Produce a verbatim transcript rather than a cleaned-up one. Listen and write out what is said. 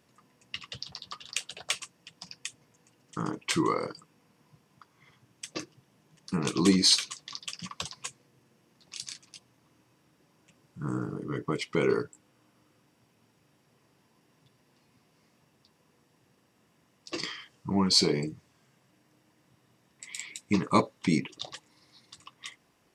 uh, to a, an at least uh, make much better. I want to say in upbeat